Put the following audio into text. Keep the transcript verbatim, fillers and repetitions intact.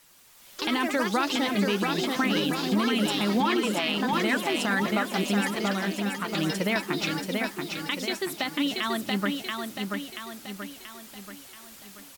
And after Russia invaded Ukraine, many in Taiwan say they're concerned about something similar things happening to their country, to their country. Actually, this is Bethany Allen Ibrahim.